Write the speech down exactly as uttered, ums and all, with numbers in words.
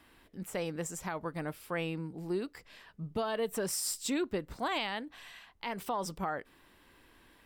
and saying this is how we're going to frame Luke, but it's a stupid plan and falls apart.